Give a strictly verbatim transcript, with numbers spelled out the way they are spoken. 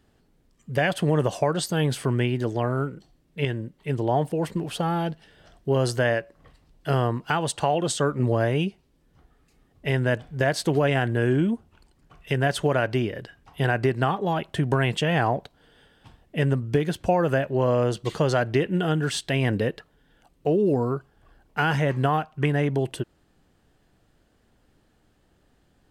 that's one of the hardest things for me to learn in, in the law enforcement side was that um, I was taught a certain way, and that that's the way I knew, and that's what I did. And I did not like to branch out. And the biggest part of that was because I didn't understand it, or I had not been able to